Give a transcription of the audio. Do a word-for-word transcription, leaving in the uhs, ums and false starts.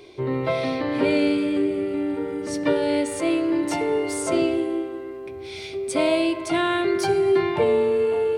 His blessing to seek, take time to be.